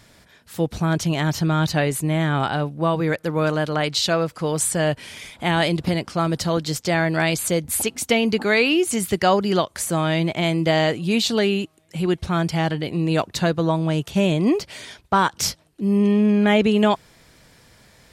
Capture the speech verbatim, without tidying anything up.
for planting our tomatoes now. Uh, while we were at the Royal Adelaide Show, of course, uh, our independent climatologist Darren Ray said sixteen degrees is the Goldilocks zone, and uh, usually he would plant out it in the October long weekend, but maybe not